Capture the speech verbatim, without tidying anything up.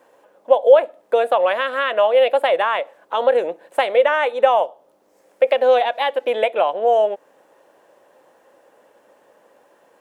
บอกโอ๊ยเกินสองร้อยห้าสิบห้าน้องยังไงก็ใส่ได้เอามาถึงใส่ไม่ได้อีดอกเป็นกระเทยแอปแอดจะตีนเล็กหรองง